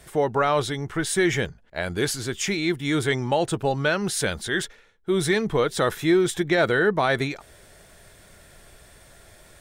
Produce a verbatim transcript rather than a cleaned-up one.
for browsing precision, and this is achieved using multiple M E M S sensors whose inputs are fused together by the